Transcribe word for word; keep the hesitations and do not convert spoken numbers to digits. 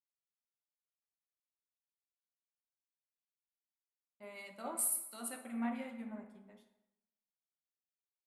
Eh, dos, dos de primaria y uno de kinder.